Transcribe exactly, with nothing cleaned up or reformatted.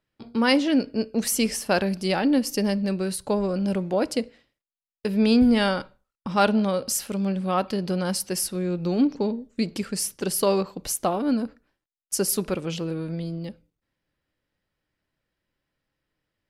Майже у всіх сферах діяльності, навіть не обов'язково на роботі, вміння гарно сформулювати, донести свою думку в якихось стресових обставинах – це суперважливе вміння.